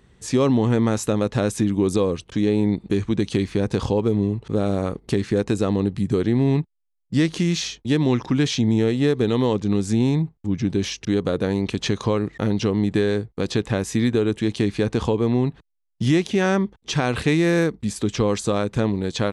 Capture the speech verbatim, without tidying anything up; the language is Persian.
بسیار مهم هستن و تاثیرگذار توی این بهبود کیفیت خوابمون و کیفیت زمان بیداریمون. یکیش یه مولکول شیمیایی به نام آدنوزین وجودش توی بدن، این که چه کار انجام میده و چه تأثیری داره توی کیفیت خوابمون. یکی هم چرخه بیست و چهار ساعتمونه،